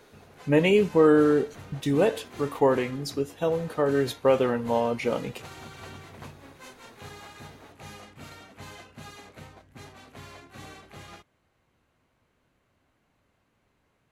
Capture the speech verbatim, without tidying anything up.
Many were duet recordings with Helen Carter's brother-in-law, Johnny Cash.